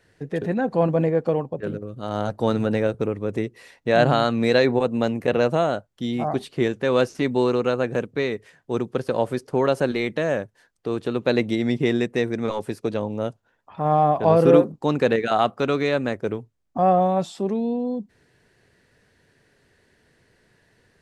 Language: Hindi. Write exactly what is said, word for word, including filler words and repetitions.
देते थे ना, कौन बनेगा करोड़पति। चलो हाँ, कौन बनेगा करोड़पति। यार हम्म। हाँ, मेरा भी बहुत मन कर रहा था कि हाँ। कुछ खेलते, बस ही बोर हो रहा था घर पे। और ऊपर से ऑफिस थोड़ा सा लेट है, तो चलो पहले गेम ही खेल लेते हैं, फिर मैं ऑफिस को जाऊंगा। हाँ चलो और शुरू कौन करेगा, आप करोगे या मैं करूँ? आ, शुरू